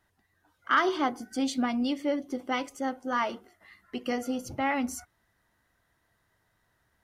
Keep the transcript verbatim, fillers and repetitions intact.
I had to teach my nephew the facts of life, because his parents